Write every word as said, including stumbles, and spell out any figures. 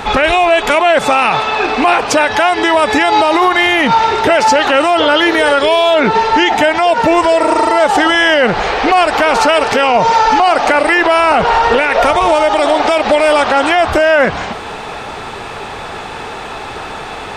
Pegó de cabeza, machacando y batiendo a Luni, que se quedó en la línea de gol y que no pudo recibir. Marca Sergio, marca arriba, le acababa de preguntar por él a Cañete.